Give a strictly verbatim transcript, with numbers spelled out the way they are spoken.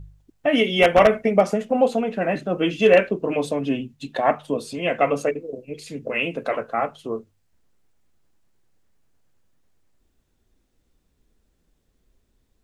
É, e e agora tem bastante promoção na internet, né? Eu vejo direto promoção de, de cápsula, assim, acaba saindo um e cinquenta cada cápsula.